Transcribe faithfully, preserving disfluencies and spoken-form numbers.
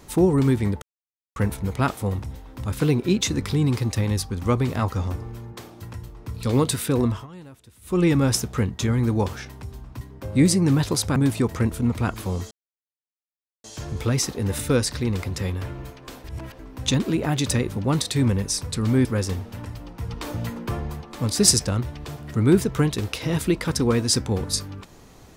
before removing the print from the platform by filling each of the cleaning containers with rubbing alcohol. You'll want to fill them high enough to fully immerse the print during the wash. Using the metal span, remove your print from the platform and place it in the first cleaning container. Gently agitate for one to two minutes to remove resin. Once this is done, remove the print and carefully cut away the supports.